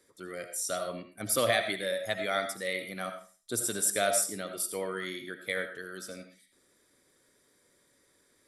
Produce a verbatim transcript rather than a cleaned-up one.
through it. So um, I'm so happy to have you on today, you know, just to discuss, you know, the story, your characters, and